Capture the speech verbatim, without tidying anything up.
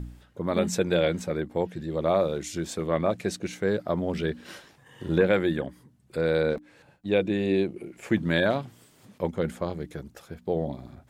comme Alan Senderens à l'époque, il dit voilà, j'ai ce vin-là, qu'est-ce que je fais à manger? Les réveillons. Euh, il y a des fruits de mer, encore une fois avec un très bon euh,